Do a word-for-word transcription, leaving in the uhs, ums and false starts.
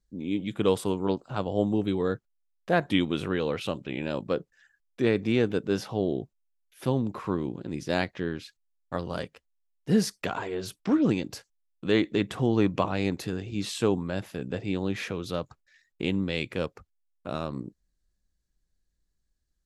you, you could also have a whole movie where that dude was real or something, you know. But the idea that this whole film crew and these actors are like, this guy is brilliant. They they totally buy into that he's so method that he only shows up in makeup. Um,